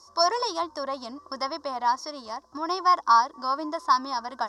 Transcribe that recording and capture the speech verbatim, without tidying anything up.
பொருளியல் துறையின் உதவி பேராசிரியர் முனைவர் ஆர் கோவிந்தசாமி அவர்கள்